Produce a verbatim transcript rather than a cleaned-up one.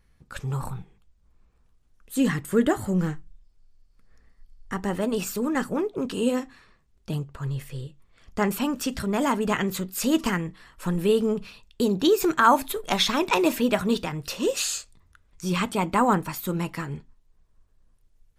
Knurren. Sie hat wohl doch Hunger. Aber wenn ich so nach unten gehe, denkt Ponifee, dann fängt Zitronella wieder an zu zetern, von wegen, in diesem Aufzug erscheint eine Fee doch nicht am Tisch. Sie hat ja dauernd was zu meckern.